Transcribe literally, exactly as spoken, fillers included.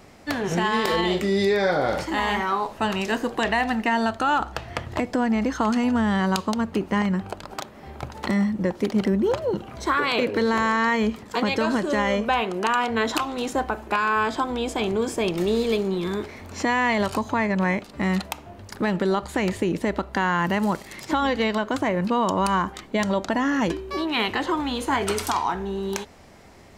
ใช่อันนี้ดีอ่ะใช่แล้วฝั่งนี้ก็คือเปิดได้เหมือนกันแล้วก็ไอตัวเนี้ยที่เขาให้มาเราก็มาติดได้นะอ่ะเดี๋ยวติดให้ดูนี่ใช่ติดเป็นลายอันนี้ก็คือแบ่งได้นะช่องนี้ใส่ปากกาช่องนี้ใส่นู่นใส่นี่อะไรเงี้ยใช่แล้วก็ควายกันไว้อ่ะแบ่งเป็นล็อกใส่สีใส่ปากกาได้หมดช่องเล็กๆเราก็ใส่เป็นพวกแบบว่ายางลบก็ได้นี่ไงก็ช่องนี้ใส่ดินสอนี้